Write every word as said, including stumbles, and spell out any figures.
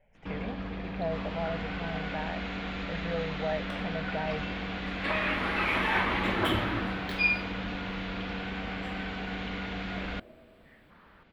too, because a lot of the time that is really what kind of guides